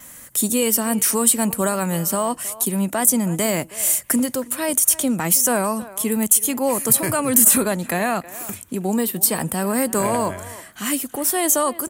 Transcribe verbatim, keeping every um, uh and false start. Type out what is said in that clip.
기계에서 한 두어 시간 돌아가면서 기름이 빠지는데 근데 또 프라이드 치킨 맛있어요. 기름에 튀기고 또 첨가물도 들어가니까요. 이 몸에 좋지 않다고 해도 아 이게 고소해서 끝